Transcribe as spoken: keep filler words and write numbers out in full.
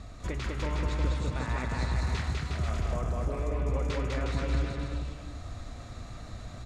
conforms to the facts. Uh, what, what, what we have seen